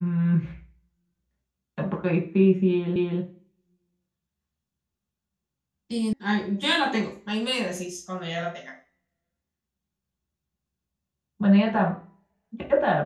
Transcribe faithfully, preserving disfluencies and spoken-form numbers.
Mm, un poco difícil. Y, ay, yo ya la tengo. Ahí me decís cuando ya la tenga. Bueno, ya está. Ya está.